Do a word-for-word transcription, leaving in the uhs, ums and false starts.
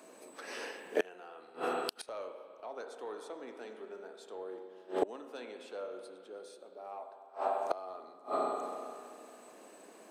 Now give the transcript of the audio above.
And um, so all that story, there's so many things within that story. One thing it shows is just about um,